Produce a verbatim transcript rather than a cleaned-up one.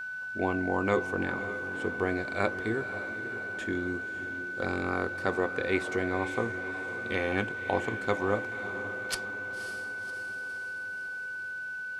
one more note for now. So bring it up here to uh, cover up the A string also, and also cover up